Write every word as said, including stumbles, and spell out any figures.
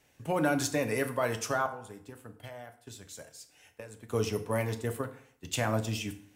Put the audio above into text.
Important to understand that everybody travels a different path to success. That is because your brand is different. The challenges you